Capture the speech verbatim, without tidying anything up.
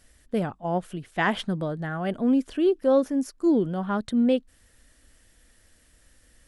They are awfully fashionable now, and only three girls in school know how to make